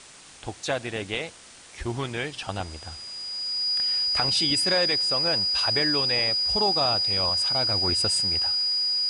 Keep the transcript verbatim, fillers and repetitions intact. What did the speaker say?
독자들에게 교훈을 전합니다. 당시 이스라엘 백성은 바벨론의 포로가 되어 살아가고 있었습니다.